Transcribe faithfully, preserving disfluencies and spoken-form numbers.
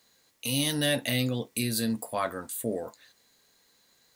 and that angle is in quadrant four.